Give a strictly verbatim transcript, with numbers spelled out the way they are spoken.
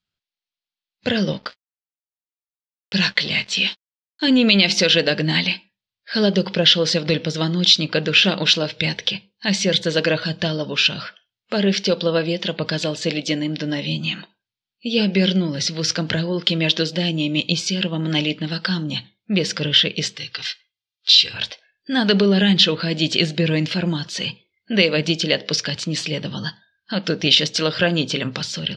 Пролог. Проклятие. Они меня все же догнали. Холодок прошелся вдоль позвоночника, душа ушла в пятки, а сердце загрохотало в ушах. Порыв теплого ветра показался ледяным дуновением. Я обернулась в узком проулке между зданиями из серого монолитного камня, без крыши и стыков. Черт, надо было раньше уходить из бюро информации, да и водителя отпускать не следовало, а тут еще с телохранителем поссорился.